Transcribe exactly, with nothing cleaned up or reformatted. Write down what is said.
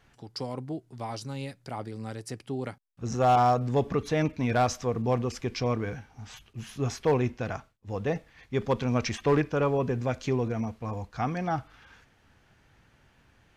U čorbu važna je pravilna receptura. Za dvoprocentni rastvor bordovske čorbe za sto litara vode je potrebno znači sto litara vode, dva kilograma plavog kamena,